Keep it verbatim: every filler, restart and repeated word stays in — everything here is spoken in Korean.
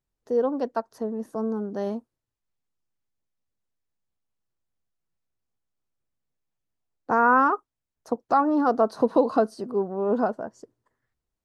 이런 게 딱 재밌었는데. 나 적당히 하다 접어가지고 몰라, 사실.